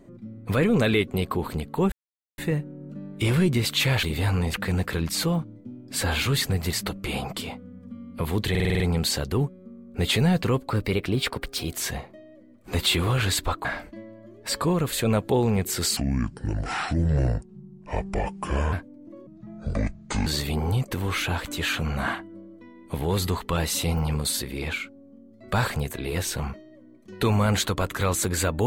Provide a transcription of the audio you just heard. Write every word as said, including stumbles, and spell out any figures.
Варю на летней кухне кофе и, выйдя с чашей венной на крыльцо, сажусь на две ступеньки. В утреннем саду начинают робкую перекличку птицы. Да чего же спокойно. Скоро все наполнится суетным шумом, а пока будто звенит в ушах тишина. Воздух по-осеннему свеж, пахнет лесом. Туман, что подкрался к забору,